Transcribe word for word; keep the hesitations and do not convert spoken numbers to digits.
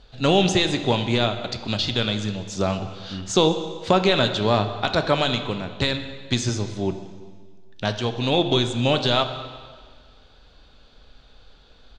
Na wao msiwezi kuambia ati kuna shida na hizi notes zangu. Mm. So Fagi anajua hata kama niko na ten pieces of wood, najua kuna boys moja